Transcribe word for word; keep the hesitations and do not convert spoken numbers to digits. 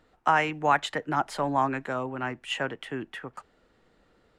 I watched it not so long ago when I showed it to, to a